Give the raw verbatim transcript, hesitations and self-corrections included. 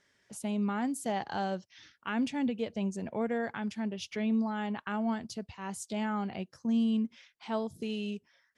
same mindset of I'm trying to get things in order. I'm trying to streamline. I want to pass down a clean, healthy